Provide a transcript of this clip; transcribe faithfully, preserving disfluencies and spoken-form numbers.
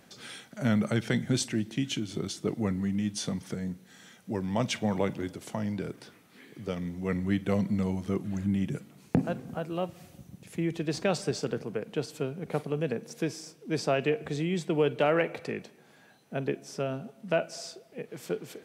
And I think history teaches us that when we need something, we're much more likely to find it than when we don't know that we need it. I'd, I'd love for you to discuss this a little bit, just for a couple of minutes. This, this idea, because you use the word directed, and it's, uh, that's, for, for,